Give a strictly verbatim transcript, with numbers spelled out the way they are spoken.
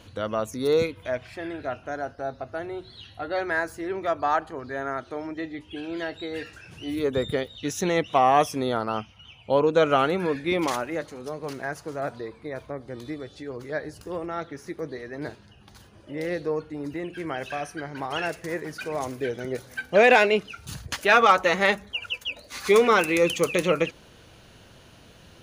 तो बस ये एक्शन ही करता रहता है। पता नहीं अगर मैं सीरियम का बाहर छोड़ दिया ना तो मुझे यकीन है कि ये देखें इसने पास नहीं आना। और उधर रानी मुर्गी मार रही है चौदह को। मैं इसको ज़रा देख के आता हूँ, गंदी बच्ची हो गया, इसको ना किसी को दे देना। ये दो तीन दिन की हमारे पास मेहमान है, फिर इसको हम दे देंगे। ओए रानी क्या बात है, हैं क्यों मार रही हो छोटे छोटे?